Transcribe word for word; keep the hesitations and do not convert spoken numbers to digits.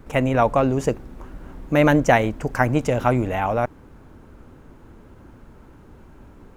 แค่นี้เราก็รู้สึกไม่มั่นใจทุกครั้งที่เจอเขาอยู่แล้วแล้ว